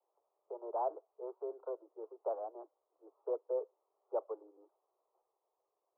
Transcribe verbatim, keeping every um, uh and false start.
general es el religioso italiano Giuseppe Cipollini.